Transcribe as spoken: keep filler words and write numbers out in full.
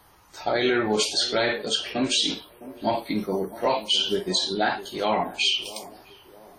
Tyler was described as clumsy, knocking over props with his lanky arms.